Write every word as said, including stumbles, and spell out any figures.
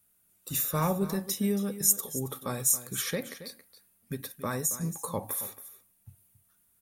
Die Farbe der Tiere ist rot-weiß gescheckt mit weißem Kopf.